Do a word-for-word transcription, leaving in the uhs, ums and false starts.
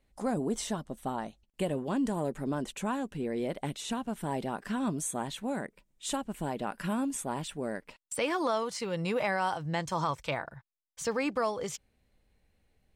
grow with Shopify. Get a one dollar per month trial period at shopify.com slash work. Shopify.com slash work. Say hello to a new era of mental health care. Cerebral is